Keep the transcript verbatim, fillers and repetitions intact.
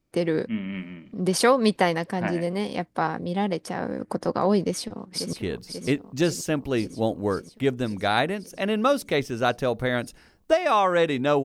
てるうんうんうん。でしょみたいな感じでね、やっぱ見られちゃうことが多いでしょう。 Kids, it just simply won't work. Give them guidance, and in most cases I tell parents they already know